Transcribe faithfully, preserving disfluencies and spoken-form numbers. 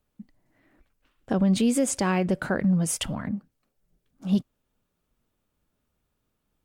But when Jesus died, the curtain was torn. He